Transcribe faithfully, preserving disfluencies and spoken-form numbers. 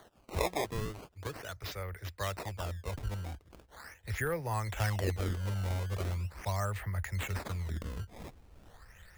Go Goobers, this episode is brought to you by Book of the Month. If you're a long-time Goober, you know that I am far from a consistent reader.